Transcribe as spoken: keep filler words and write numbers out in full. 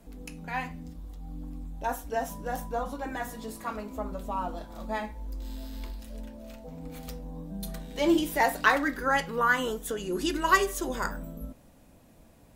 Okay? That's, that's, that's, those are the messages coming from the Father, okay? Then he says, I regret lying to you. He lied to her.